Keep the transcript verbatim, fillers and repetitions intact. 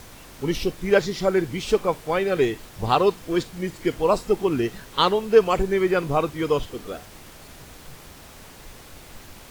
উনিশশো তিরাশি সালের বিশ্বকাপ ফাইনালে ভারত ওয়েস্ট ইন্ডিজকে পরাস্ত করলে আনন্দে মাঠে নেমে যান ভারতীয় দর্শকরা।